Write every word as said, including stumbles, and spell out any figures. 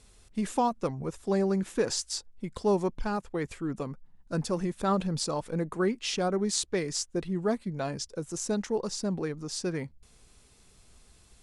He fought them with flailing fists. He clove a pathway through them, until he found himself in a great shadowy space that he recognized as the central assembly of the city.